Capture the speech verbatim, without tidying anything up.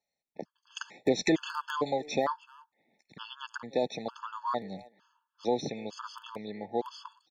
І оскільки я мовчав, тремтячим голосом, зовсім не зрозумілим йому голосом,